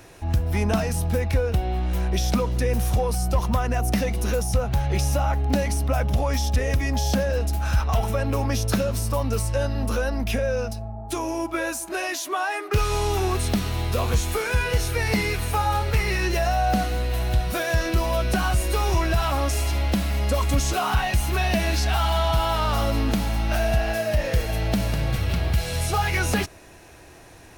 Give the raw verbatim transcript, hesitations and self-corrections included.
Wie ein Eispickel, ich schluck den Frust, doch mein Herz kriegt Risse. Ich sag nix, bleib ruhig, steh wie ein Schild, auch wenn du mich triffst und es innen drin killt. Du bist nicht mein Blut, doch ich fühl dich wie Familie. Will nur, dass du lachst, doch du schreist mich an. Ey. Zwei Gesichter.